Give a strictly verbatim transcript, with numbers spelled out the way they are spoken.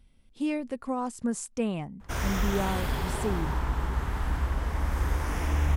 Here the cross must stand and be ours to receive.